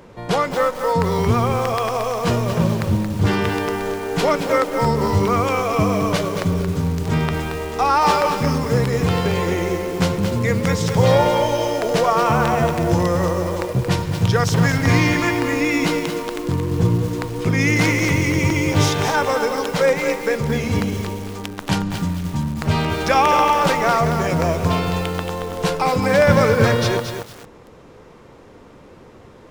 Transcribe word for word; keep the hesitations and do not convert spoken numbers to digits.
Wonderful love, wonderful love. I'll do anything in this whole wide world. Just believe in me. Please have a little faith in me. Darling, I'll never, I'll never let you